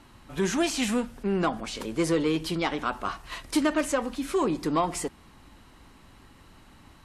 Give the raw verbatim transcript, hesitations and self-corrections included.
De jouer si je veux. Non, mon chéri, désolé, tu n'y arriveras pas. Tu n'as pas le cerveau qu'il faut, il te manque cette...